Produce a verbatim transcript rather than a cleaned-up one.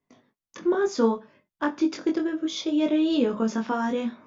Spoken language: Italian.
Tommaso ha detto che dovevo scegliere io cosa fare.